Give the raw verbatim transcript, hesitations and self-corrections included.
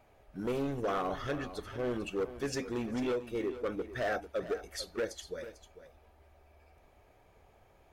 Meanwhile, hundreds of homes were physically relocated from the path of the expressway.